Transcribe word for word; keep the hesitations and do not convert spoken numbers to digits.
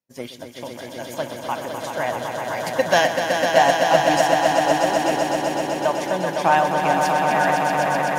Of children. That's like a popular strategy, right? that, that, that abusive people will do. They'll turn their child against a parent.